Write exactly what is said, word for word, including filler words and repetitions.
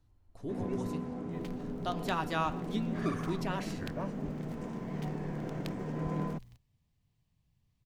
苦口婆心。当佳佳因故回家时，